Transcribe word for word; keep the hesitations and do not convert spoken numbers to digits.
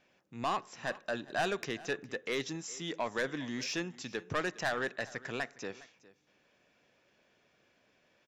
Marx had allocated the agency of revolution to the proletariat as a collective.